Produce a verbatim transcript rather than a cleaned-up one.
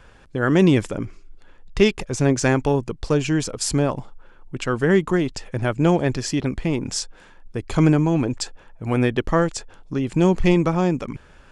There are many of them. Take as an example the pleasures of smell, which are very great and have no antecedent pains. They come in a moment, and when they depart, leave no pain behind them.